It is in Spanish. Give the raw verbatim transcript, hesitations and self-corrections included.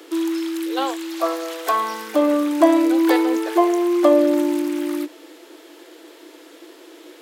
No. Nunca, nunca.